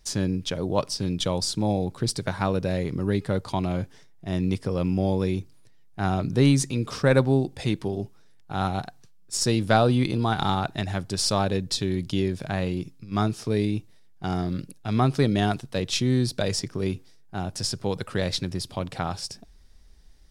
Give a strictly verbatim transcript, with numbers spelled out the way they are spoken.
Joe Watson, Joel Small, Christopher Halliday, Mariko Kono, and Nicola Morley. Um, these incredible people uh, see value in my art and have decided to give a monthly um, a monthly amount that they choose, basically, uh, to support the creation of this podcast.